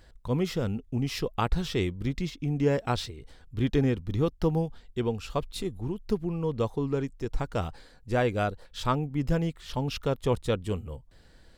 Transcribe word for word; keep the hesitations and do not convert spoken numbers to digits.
Commission উনিশশো আঠাশে British ইন্ডিয়ায় আসে, ব্রিটেনের বৃহত্তম এবং সবচেয়ে গুরুত্বপূর্ণ দখলদারিত্বে থাকা জায়গার সাংবিধানিক সংস্কার চর্চার জন্য।